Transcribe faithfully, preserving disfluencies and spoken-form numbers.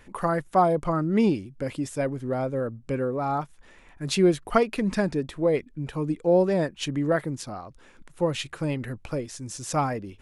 "Cry fie upon me," Becky said with rather a bitter laugh, and she was quite contented to wait until the old aunt should be reconciled before she claimed her place in society.